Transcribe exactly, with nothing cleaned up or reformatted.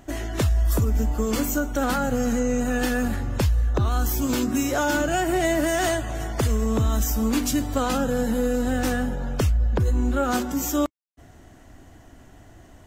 खुद को सता रहे हैं, आंसू भी आ रहे हैं तो आंसू छिपा रहे हैं, दिन रात सो